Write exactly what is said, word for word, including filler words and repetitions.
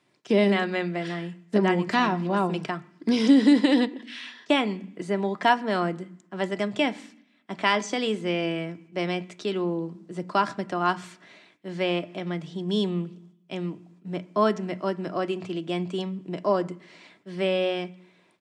כן. מהמם בעיניי. זה מורכב, וואו. כן, זה מורכב מאוד, אבל זה גם כיף. הקהל שלי זה באמת כאילו, זה כוח מטורף, והם מדהימים, הם מאוד מאוד מאוד אינטליגנטים, מאוד,